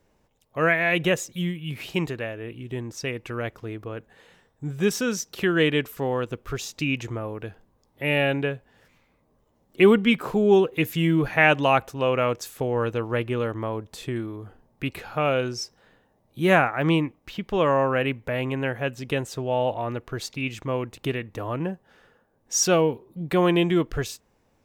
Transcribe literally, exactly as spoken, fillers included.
Or I guess you, you hinted at it, you didn't say it directly, but this is curated for the Prestige mode, and it would be cool if you had locked loadouts for the regular mode too, because, yeah, I mean, people are already banging their heads against the wall on the Prestige mode to get it done, so going into a Prestige